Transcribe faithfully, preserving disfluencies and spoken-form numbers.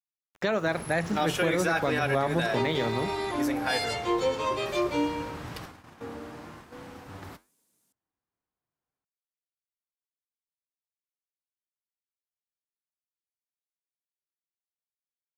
Claro, dar, dar estos recuerdos exactly de cuando jugábamos con ellos, ¿no? Using Hydra.